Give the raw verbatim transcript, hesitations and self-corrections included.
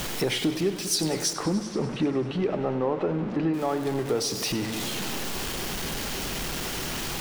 Er studierte zunächst Kunst und Biologie an der Northern Illinois University.